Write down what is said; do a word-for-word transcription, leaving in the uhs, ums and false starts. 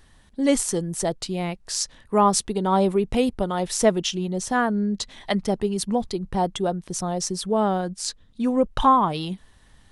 "Listen," said T. X., grasping an ivory paper knife savagely in his hand, and tapping his blotting pad to emphasize his words. "You're a pie."